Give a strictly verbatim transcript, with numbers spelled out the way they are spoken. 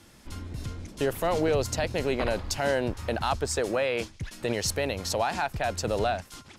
Your front wheel is technically gonna turn an opposite way than you're spinning. So I half cab to the left.